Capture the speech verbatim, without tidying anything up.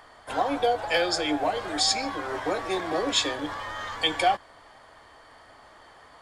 Lined up as a wide receiver, went in motion and got